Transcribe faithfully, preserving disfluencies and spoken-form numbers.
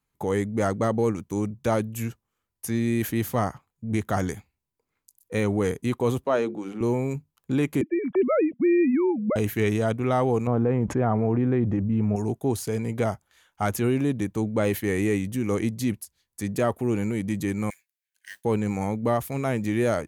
ikọ̀ ẹgbẹ́ agbábọ́ọ̀lù tó dájú tí FIFA gbé kalẹ̀. Ẹ̀wẹ̀, ikọ̀ Super Eagles ló ń lékè téńté báyìí pé yóò gba ife ẹ̀yẹ adúláwọ̀ náà lẹ́yìn tí àwọn orílẹ̀-èdè bíi Morocco, Senegal àti orílẹ̀-èdè tó gba ife ẹ̀yẹ yìí jùlọ Egypt ti já kúrò nínú ìdíje náà. Akọ́nimọ̀ọ́gbá fún Nàìjíríà